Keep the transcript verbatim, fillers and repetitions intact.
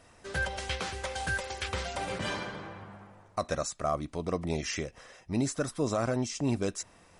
A teraz správy podrobnejšie. Ministerstvo zahraničných vecí